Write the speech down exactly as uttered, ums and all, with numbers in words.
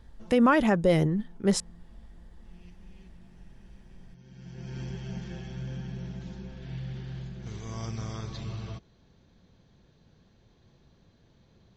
They might have been mis-